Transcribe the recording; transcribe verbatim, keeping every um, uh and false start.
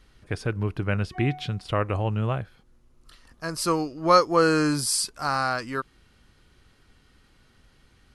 like I said, moved to Venice Beach and started a whole new life. And so what was uh, your